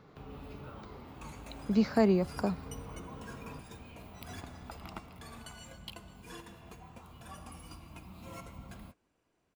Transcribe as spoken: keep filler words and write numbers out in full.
Вихоревка.